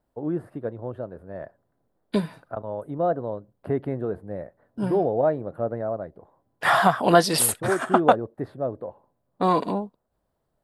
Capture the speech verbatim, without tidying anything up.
ウイスキーか日本酒なんですね。うん。あの、今までの経験上ですね、うどうん。もワインは体に合わないと。同じでうん、す。焼酎は寄ってしまうと。うんうん。